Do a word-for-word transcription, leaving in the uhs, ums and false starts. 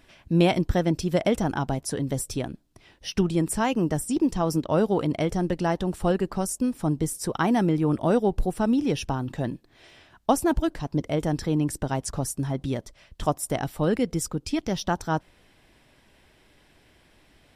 mehr in präventive Elternarbeit zu investieren. Studien zeigen, dass siebentausend Euro in Elternbegleitung Folgekosten von bis zu einer Million Euro pro Familie sparen können. Osnabrück hat mit Elterntrainings bereits Kosten halbiert. Trotz der Erfolge diskutiert der Stadtrat